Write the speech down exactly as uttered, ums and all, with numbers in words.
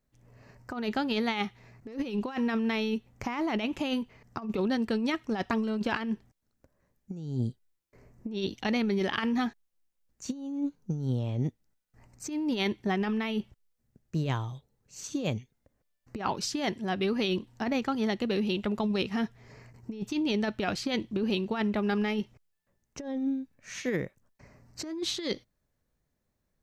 Câu này có nghĩa là biểu hiện của anh năm nay khá là đáng khen. Ông chủ nên cân nhắc là tăng lương cho anh. Nì. Nì, ở đây mình dịch là anh ha. Jin niên. Jin niên là năm nay. Biểu hiện. Biểu hiện là biểu hiện. Ở đây có nghĩa là cái biểu hiện trong công việc ha. Nì jin niên là biểu hiện, biểu hiện của anh trong năm nay. Chân sự. Chân sự.